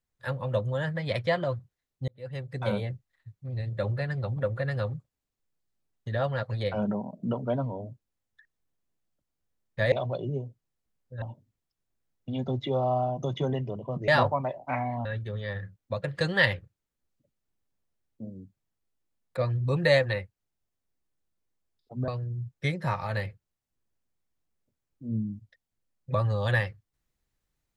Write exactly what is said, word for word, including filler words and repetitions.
ông ông đụng nó nó giải chết luôn, như kiểu phim kinh dị À, em. Đụng cái nó ngủm, đụng cái nó ngủm, gì đó ông làm còn gì. à đụng, đụng cái nó ngủ. Để Đấy. ông gợi ý đi. À, hình như tôi chưa tôi chưa lên tưởng được con gì, Thấy nó không? có con này à. À, ví dụ nha, bọ cánh cứng này, Ừ. con bướm đêm này, Không biết. con kiến thợ này, Ừ. bọ ngựa này.